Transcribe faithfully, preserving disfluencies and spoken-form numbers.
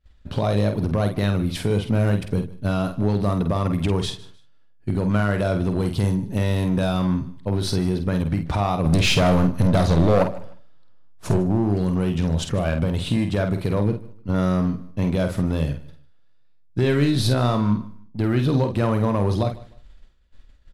played out with the breakdown of his first marriage, but uh, well done to Barnaby Joyce, who got married over the weekend, and um, obviously has been a big part of this show and, and does a lot for rural and regional Australia. Been a huge advocate of it, um, and go from there. There is um, there is a lot going on. I was lucky